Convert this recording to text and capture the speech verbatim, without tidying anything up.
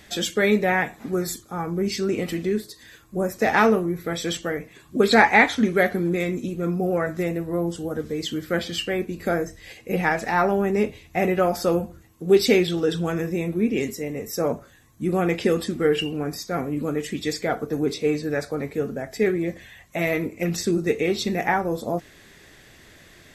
The spray that was um, recently introduced was the Aloe Refresher Spray, which I actually recommend even more than the Rose Water based Refresher Spray because it has aloe in it, and it also, witch hazel is one of the ingredients in it. So you're going to kill two birds with one stone. You're going to treat your scalp with the witch hazel, that's going to kill the bacteria and, and soothe the itch, and the aloes also.